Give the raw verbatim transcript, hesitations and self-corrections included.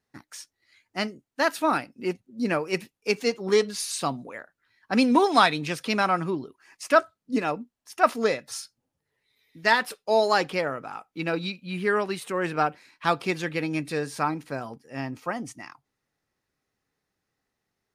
And that's fine. If, you know, if, if it lives somewhere. I mean, Moonlighting just came out on Hulu. Stuff, you know, stuff lives. That's all I care about. You know, you, you hear all these stories about how kids are getting into Seinfeld and Friends now.